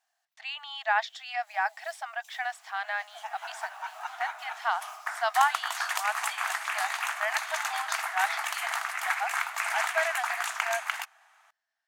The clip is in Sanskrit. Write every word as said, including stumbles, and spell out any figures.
त्रीणि राष्ट्रियव्याघ्रसंरक्षणस्थानानि अपि सन्ति, तत् यथा सवाई माधोपुरस्य रणथंबोर राष्ट्रियोद्यानः, अल्बरनगरस्य